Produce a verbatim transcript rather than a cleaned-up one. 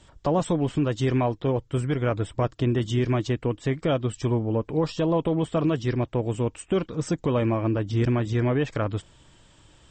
Талас облусунда жыйырма алты отуз бир градус, Баткенде жыйырма жети отуз эки градус жылуу болот. Ош, Жалал Абад облустарында жыйырма тогуз отуз төрт, Ысык Көл аймагында жыйырма жыйырма беш градус.